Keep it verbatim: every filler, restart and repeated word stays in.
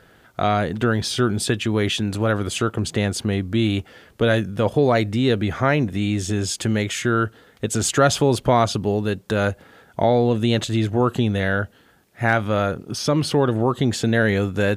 uh, during certain situations, whatever the circumstance may be. But I, the whole idea behind these is to make sure it's as stressful as possible, that uh, all of the entities working there have uh, some sort of working scenario that